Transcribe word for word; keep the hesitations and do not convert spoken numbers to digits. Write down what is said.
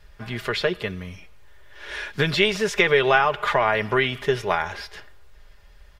have you forsaken me?" Then Jesus gave a loud cry and breathed his last.